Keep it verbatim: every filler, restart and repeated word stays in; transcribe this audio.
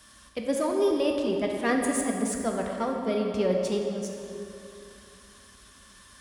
It was only lately that Francis had discovered how very dear Jane was to him.